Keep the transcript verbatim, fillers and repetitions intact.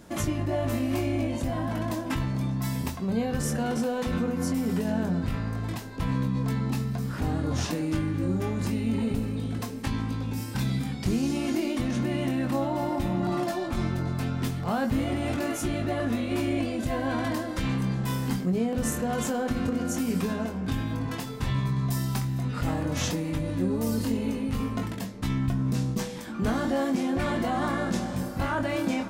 Тебя видя, мне рассказали про тебя хорошие люди. Ты не видишь берегов, а берега тебя видя, мне рассказали про тебя хорошие люди. Надо, не надо, падай, не